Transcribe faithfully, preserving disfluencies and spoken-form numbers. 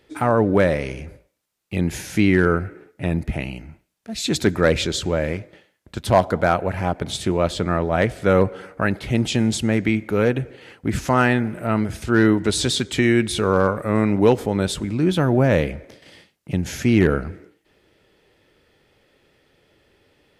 our way in fear and pain. That's just a gracious way to talk about what happens to us in our life, though our intentions may be good. We find um, through vicissitudes or our own willfulness, we lose our way in fear